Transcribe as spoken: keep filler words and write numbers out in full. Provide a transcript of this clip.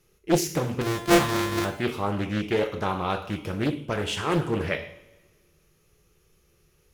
اس company کی عملیاتی خواندگی کے اقدامات کی کمی پریشان کن ہے۔